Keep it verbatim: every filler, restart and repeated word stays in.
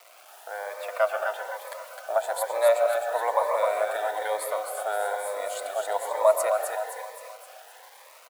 Ciekawe. Właśnie wspomniałeś o tych problemach Jagiellonii Białystok, jeśli chodzi o formację.